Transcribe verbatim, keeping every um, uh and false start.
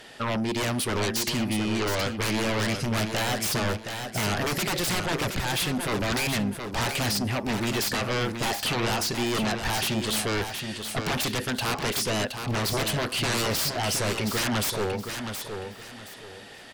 mediums, whether it's T V or radio or anything like that. So, uh, and I think I just have like a passion for learning, and podcasting helped me rediscover that curiosity and that passion just for a bunch of different topics that, you know, I was much more curious as like in grammar school.